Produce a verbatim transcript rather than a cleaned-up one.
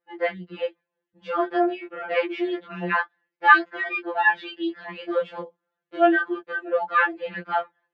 તરીકે જો તમે પ્રુડેન્શિયલ દ્વારા તાત્કાલિક વાર્ષિકી ખરીદો છો તો લઘુત્તમ રોકાણની રકમ